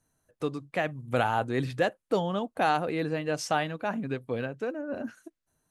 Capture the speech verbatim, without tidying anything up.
todo quebrado. Eles detonam o carro e eles ainda saem no carrinho depois, né? Tanana.